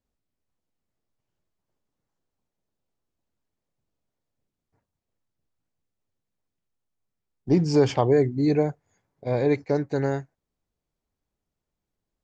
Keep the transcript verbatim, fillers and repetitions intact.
ليدز شعبية كبيرة. آه إيريك كانتنا.